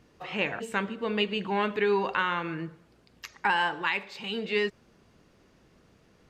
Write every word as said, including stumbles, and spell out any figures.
hair. Some people may be going through um, uh, life changes.